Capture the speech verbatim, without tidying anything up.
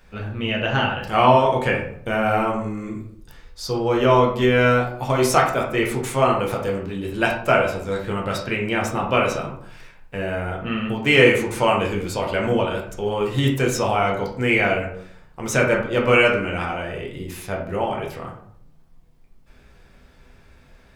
med det här? Ja, okej. Okay. Um, så jag uh, har ju sagt att det är fortfarande för att jag vill bli lite lättare så att jag ska kunna börja springa snabbare sen. Uh, mm. Och det är ju fortfarande det huvudsakliga målet. Och hittills så har jag gått ner, jag vill säga att jag, jag började med det här i, i februari tror jag.